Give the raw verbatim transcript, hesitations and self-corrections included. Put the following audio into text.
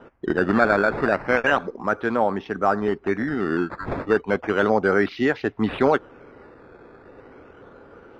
Il a du mal à lâcher l'affaire. Bon, maintenant, Michel Barnier est élu. Euh, je souhaite naturellement de réussir cette mission.